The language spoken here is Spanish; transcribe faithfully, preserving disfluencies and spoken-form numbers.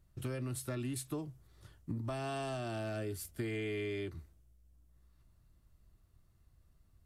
todavía no está listo. Va, este...